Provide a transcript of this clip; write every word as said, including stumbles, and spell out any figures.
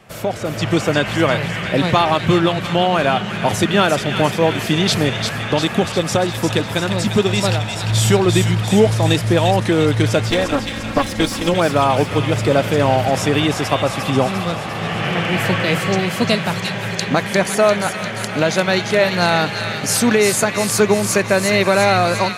Force un petit peu sa nature, elle, elle ouais. part un peu lentement, elle a, alors c'est bien, elle a son point fort du finish, mais dans des courses comme ça, il faut qu'elle prenne un ouais. petit peu de risque voilà. sur le début de course en espérant que, que ça tienne, parce que sinon elle va reproduire ce qu'elle a fait en, en série et ce ne sera pas suffisant. Il faut, il faut, il faut qu'elle parte. McPherson, la Jamaïcaine, sous les cinquante secondes cette année, et voilà.